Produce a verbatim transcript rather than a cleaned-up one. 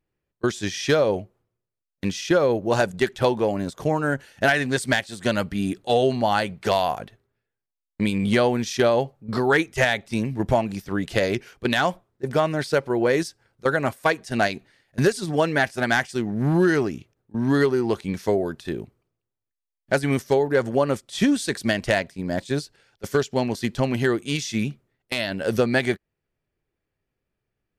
versus Show. And Show will have Dick Togo in his corner. And I think this match is going to be, oh my God. I mean, Yo and Show, great tag team, Roppongi three K. But now they've gone their separate ways. They're going to fight tonight. And this is one match that I'm actually really, really looking forward to. As we move forward, we have one of two six-man tag team matches. The first one will see Tomohiro Ishii and the Mega